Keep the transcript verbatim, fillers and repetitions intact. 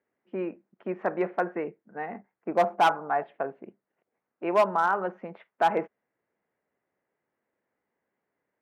que, que sabia fazer, né, que gostava mais de fazer. Eu amava, assim, tipo, estar